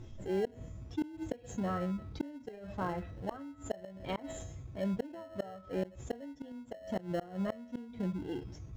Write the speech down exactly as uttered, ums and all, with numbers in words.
is T six nine two zero five one seven S and date of birth is seventeenth September nineteen twenty-eight.